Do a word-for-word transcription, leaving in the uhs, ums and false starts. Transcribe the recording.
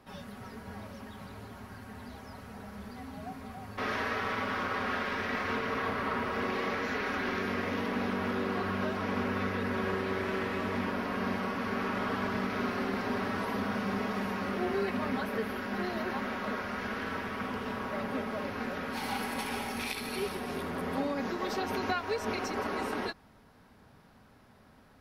Ой, думаю, сейчас туда выскочить.